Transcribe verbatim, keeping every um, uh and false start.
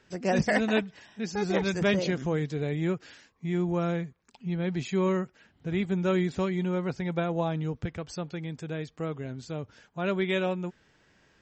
together. This is an, ad- this is an adventure for you today. You, you, uh, you may be sure that even though you thought you knew everything about wine, you'll pick up something in today's program. So why don't we get on the